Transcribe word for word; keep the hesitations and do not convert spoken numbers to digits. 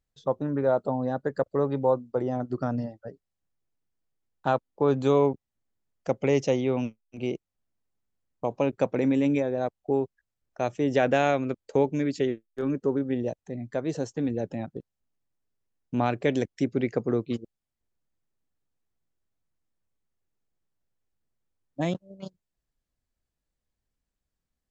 Shopping भी कराता हूँ। यहाँ पे कपड़ों की बहुत बढ़िया दुकानें हैं भाई। आपको जो कपड़े चाहिए होंगे प्रॉपर कपड़े मिलेंगे। अगर आपको काफ़ी ज़्यादा मतलब थोक में भी चाहिए होंगे तो भी मिल जाते हैं, काफ़ी सस्ते मिल जाते हैं यहाँ पे। मार्केट लगती है पूरी कपड़ों की। नहीं नहीं नहीं,